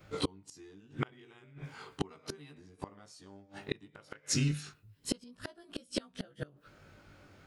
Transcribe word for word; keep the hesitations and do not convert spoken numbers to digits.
tourne-t-il, Marie-Hélène, pour obtenir des informations et des perspectives? C'est une très bonne question, Claudio.